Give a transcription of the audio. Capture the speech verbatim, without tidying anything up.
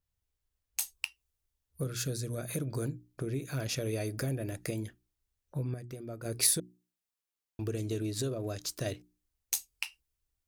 Orushozi rwa Elgon ruri aha nsharo ya Uganda na Kenya omu matemba ga Kisumu omu burengero izooba bwa Kitale.